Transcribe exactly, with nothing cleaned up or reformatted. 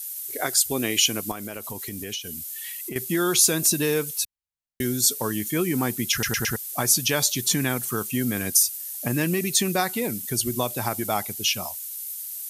explanation of my medical condition. If you're sensitive to news or you feel you might be triggered, I suggest you tune out for a few minutes and then maybe tune back in because we'd love to have you back at the show.